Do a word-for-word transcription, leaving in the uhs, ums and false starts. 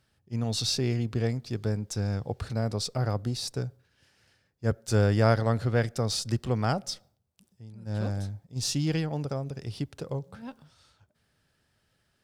in onze serie brengt. Je bent uh, opgeleid als Arabiste. Je hebt uh, jarenlang gewerkt als diplomaat. In, uh, in Syrië onder andere, Egypte ook. Ja.